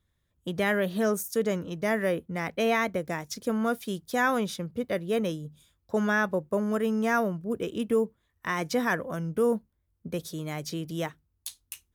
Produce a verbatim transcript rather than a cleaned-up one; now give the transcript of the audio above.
Idara Hills, tudun Idara na ɗaya daga cikin mafi kyawun shimfiɗar yanayi kuma babban wurin yawon buɗe ido a jihar Ondo da ke Najeriya.